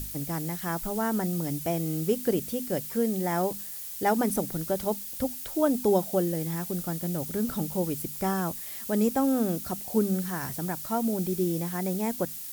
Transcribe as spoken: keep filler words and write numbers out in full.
เหมือนกันนะคะเพราะว่ามันเหมือนเป็นวิกฤตที่เกิดขึ้นแล้วแล้วมันส่งผลกระทบทุกท่วนตัวคนเลยนะคะคุณกรกนกเรื่องของโควิด สิบเก้า วันนี้ต้องขอบคุณค่ะสำหรับข้อมูลดีๆนะคะในแง่กฎ